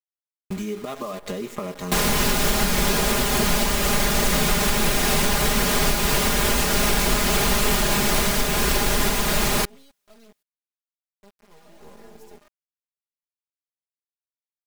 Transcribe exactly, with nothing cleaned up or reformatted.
ndiye baba wa taifa la Tanzania.